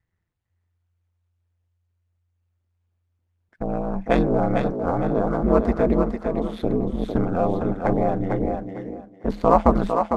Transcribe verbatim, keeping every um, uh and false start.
فحلو عمل عمل أنا دلوقتي تقريبا نص نص من أول حاجة يعني. الصراحة الصراحة